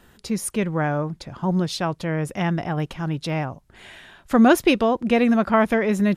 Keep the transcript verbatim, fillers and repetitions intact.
to Skid Row, to homeless shelters, and the L A County Jail. For most people, getting the MacArthur is an